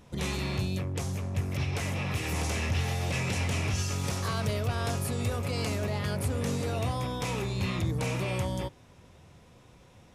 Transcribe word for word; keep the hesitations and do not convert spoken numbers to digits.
雨は強けりゃ強いほど